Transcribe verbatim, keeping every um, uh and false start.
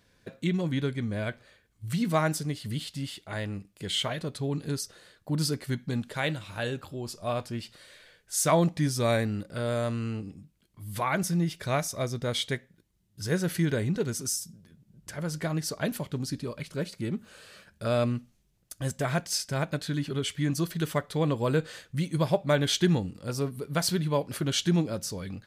immer wieder gemerkt, wie wahnsinnig wichtig ein gescheiter Ton ist. Gutes Equipment, kein Hall großartig, Sounddesign, ähm, wahnsinnig krass. Also da steckt sehr, sehr viel dahinter. Das ist teilweise gar nicht so einfach, da muss ich dir auch echt recht geben. Ähm, Da hat, da hat natürlich oder spielen so viele Faktoren eine Rolle, wie überhaupt mal eine Stimmung. Also was will ich überhaupt für eine Stimmung erzeugen?